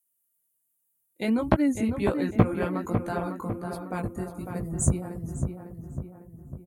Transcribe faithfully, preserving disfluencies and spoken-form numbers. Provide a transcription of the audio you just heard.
En un principio, el programa contaba con dos partes diferenciadas.